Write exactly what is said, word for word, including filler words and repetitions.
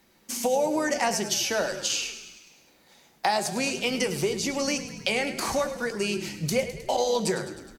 forward as a church, as we individually and corporately get older,